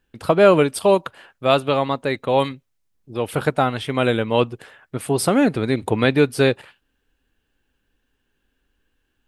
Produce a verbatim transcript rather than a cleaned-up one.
להתחבר ולצחוק, ואז ברמת העיקרון זה הופך את האנשים האלה למאוד מפורסמים. אתם יודעים, קומדיות זה